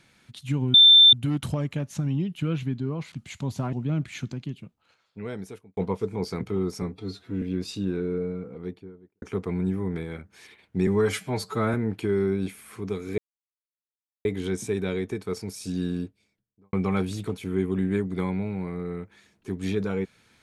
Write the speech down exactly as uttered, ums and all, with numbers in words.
qui dure deux, trois, quatre, cinq minutes, tu vois, je vais dehors, je, fais, je pense à rien, bien, et puis je suis au taquet, tu vois. Ouais, mais ça, je comprends parfaitement. C'est un peu, c'est un peu ce que je vis aussi euh, avec, avec la clope à mon niveau. Mais, euh, mais ouais, je pense quand même qu'il faudrait que j'essaye d'arrêter. De toute façon, si dans, dans la vie, quand tu veux évoluer, au bout d'un moment, euh, t'es obligé d'arrêter